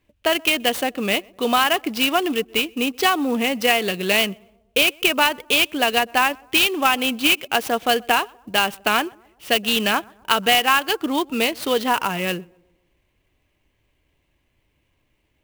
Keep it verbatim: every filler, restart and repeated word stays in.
सत्तर के दशक में कुमारक जीवन वृत्ति नीचा मुँहे जाय लगलनि। एक के बाद एक लगातार तीन वाणिज्यिक असफलता दास्तान, सगीना आ बैरागक रूप में सोझा आयल।